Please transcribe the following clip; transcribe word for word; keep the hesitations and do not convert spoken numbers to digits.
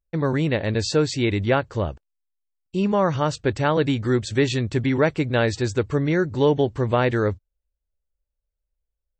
Marina and Associated Yacht Club. Emaar Hospitality Group's vision to be recognized as the premier global provider of